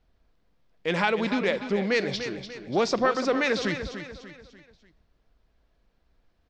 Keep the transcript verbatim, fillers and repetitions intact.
And how do we do that? Through ministry. What's the purpose of ministry?